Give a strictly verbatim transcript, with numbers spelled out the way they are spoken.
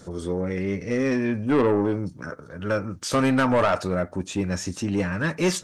Uso e, e giuro, la- sono innamorato della cucina siciliana e